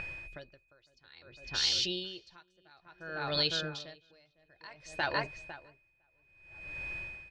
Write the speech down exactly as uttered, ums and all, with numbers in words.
for the first time. First time. She talks about her relationship with her ex. That was that was